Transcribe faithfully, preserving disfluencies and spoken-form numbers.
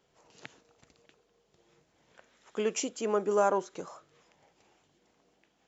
включи тима белорусских